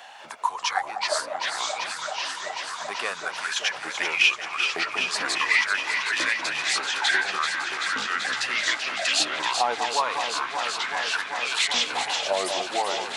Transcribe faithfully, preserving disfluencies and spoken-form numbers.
The court dragons. And again, the Christian religion opens its either way. Either way.